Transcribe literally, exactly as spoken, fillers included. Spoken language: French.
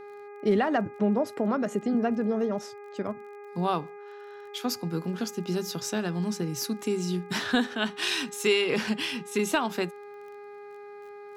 Et là, l'abondance, pour moi, bah, c'était une vague de bienveillance, tu vois. Waouh. Je pense qu'on peut conclure cet épisode sur ça. L'abondance, elle est sous tes yeux. c'est, c'est ça, en fait.